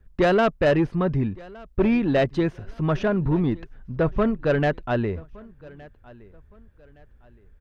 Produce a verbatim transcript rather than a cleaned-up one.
त्याला पॅरिसमधील प्री लॅचेस स्मशानभूमीत दफन करण्यात आले.